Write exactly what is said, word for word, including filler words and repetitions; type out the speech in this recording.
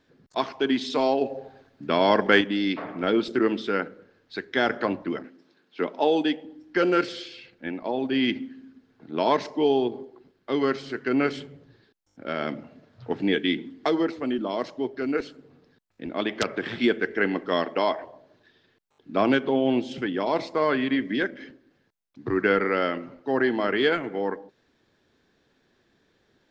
agter die saal, daar by die Nylstroom se se kerkkantoor. So al die kinders en al die laerskoolouers se kinders, uh, of nee, die ouers van die laerskoolkinders en al die kategete kry mekaar daar. Dan het ons verjaarsdag hierdie week. Broeder uh, Corrie Marie word